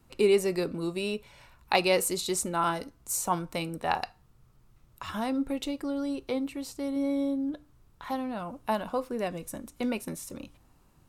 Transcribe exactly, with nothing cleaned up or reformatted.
It is a good movie. I guess it's just not something that I'm particularly interested in. I don't know. I don't know. Hopefully that makes sense. It makes sense to me.